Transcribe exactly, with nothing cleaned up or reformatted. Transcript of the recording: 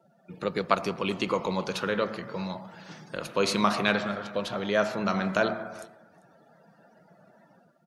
el propio partido político como tesorero, que como os podéis imaginar es una responsabilidad fundamental.